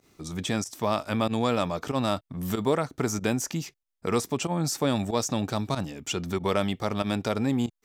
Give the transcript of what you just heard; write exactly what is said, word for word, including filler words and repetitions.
zwycięstwa Emmanuela Macrona w wyborach prezydenckich rozpocząłem swoją własną kampanię przed wyborami parlamentarnymi